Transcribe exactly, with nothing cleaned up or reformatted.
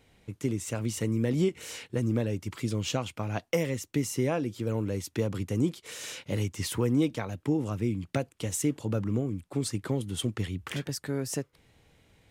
les services animaliers. L'animal a été pris en charge par la R S P C A, l'équivalent de la S P A britannique. Elle a été soignée car la pauvre avait une patte cassée, probablement une conséquence de son périple. Oui, parce que cette